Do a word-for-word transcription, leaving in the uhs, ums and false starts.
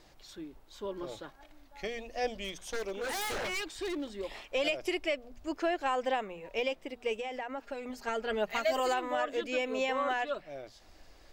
suyu. Su olmazsa. Köyün en büyük sorunu en büyük suyumuz yok. Elektrikle evet. Bu köy kaldıramıyor. Elektrikle geldi ama köyümüz kaldıramıyor. Fakir olan var, ödeyemeyen var. Evet.